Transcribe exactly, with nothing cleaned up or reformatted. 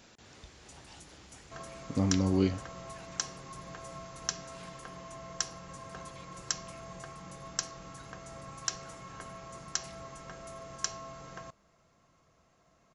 Нам на вы.